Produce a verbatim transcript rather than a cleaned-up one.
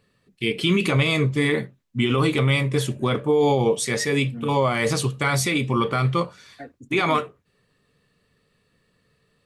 que químicamente, biológicamente, su cuerpo se hace adicto a esa sustancia y por lo tanto, digamos,